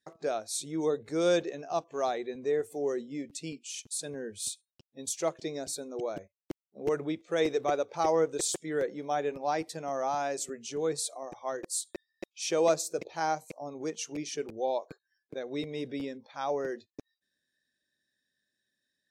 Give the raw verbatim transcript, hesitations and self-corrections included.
us. You are good and upright, and therefore you teach sinners, instructing us in the way. Lord, we pray that by the power of the Spirit you might enlighten our eyes, rejoice our hearts, show us the path on which we should walk, that we may be empowered